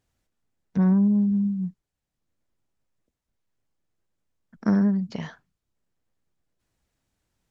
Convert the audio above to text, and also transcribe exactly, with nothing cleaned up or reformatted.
Mm, ah, ya.